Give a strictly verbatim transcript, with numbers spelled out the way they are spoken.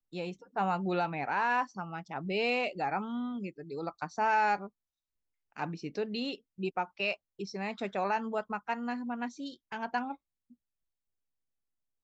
Ya itu sama gula merah, sama cabe, garam gitu diulek kasar. Habis itu di dipakai istilahnya cocolan buat makan nah sama nasi anget-anget.